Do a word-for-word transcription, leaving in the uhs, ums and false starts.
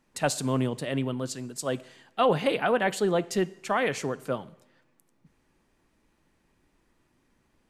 testimonial to anyone listening that's like, oh, hey, I would actually like to try a short film.